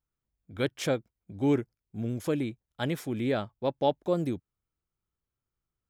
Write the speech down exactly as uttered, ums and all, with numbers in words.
गच्छक, गुर, मूंगफली आनी फुलिया वा पॉपकॉर्न दिवप